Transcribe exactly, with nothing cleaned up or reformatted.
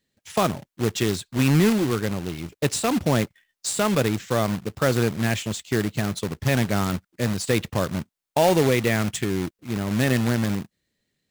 funnel, which is we knew we were going to leave. At some point, somebody from the President, National Security Council, the Pentagon, and the State Department, all the way down to, you know, men and women